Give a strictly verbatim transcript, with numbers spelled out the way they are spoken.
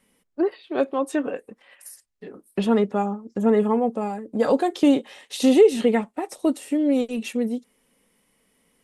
Je vais pas te mentir, euh, j'en ai pas. J'en ai vraiment pas. Il y a aucun qui. Je te jure, je regarde pas trop de films et que je me dis.